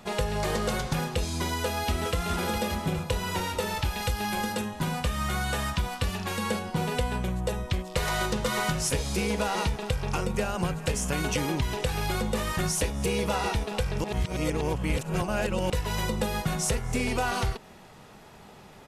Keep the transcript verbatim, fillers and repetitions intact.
Se ti va andiamo a testa in giù, se ti va non mai lo, se ti va